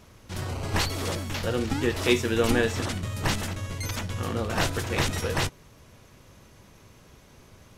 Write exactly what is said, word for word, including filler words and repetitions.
Let him get a taste of his own medicine. I don't know if that pertains, but